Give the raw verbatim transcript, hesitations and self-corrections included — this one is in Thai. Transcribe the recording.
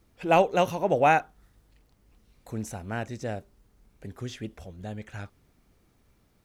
แล้วแล้วเขาก็บอกว่าคุณสามารถที่จะเป็นคู่ชีวิตผมได้ไหมครับ